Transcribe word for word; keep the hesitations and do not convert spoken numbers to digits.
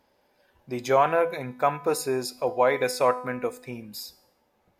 The genre encompasses a wide assortment of themes.